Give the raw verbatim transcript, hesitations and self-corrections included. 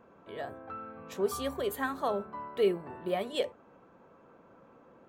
人。除夕会餐后，队伍连夜